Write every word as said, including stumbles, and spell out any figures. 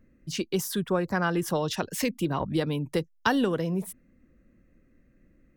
e sui tuoi canali social, se ti va ovviamente. Allora iniziamo.